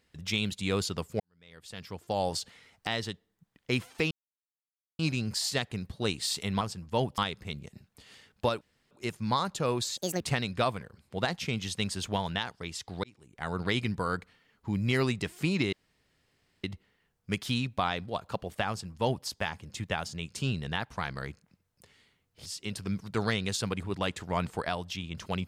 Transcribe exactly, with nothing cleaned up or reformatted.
James Diossa, the former mayor of Central Falls, as a, a fading second place in Mountain votes, in my opinion. But if Matos is lieutenant governor, well, that changes things as well in that race greatly. Aaron Regenberg, who nearly defeated McKee by, what, a couple thousand votes back in two thousand eighteen in that primary, he's into the, the ring as somebody who would like to run for L G in twenty